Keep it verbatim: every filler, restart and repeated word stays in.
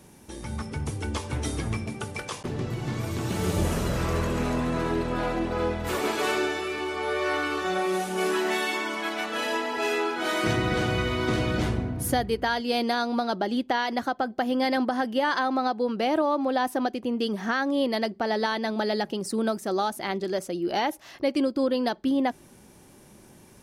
Sa detalye ng mga balita, nakapagpahinga ng bahagya ang mga bumbero mula sa matitinding hangin na nagpalala ng malalaking sunog sa Los Angeles sa U S na tinuturing na pinak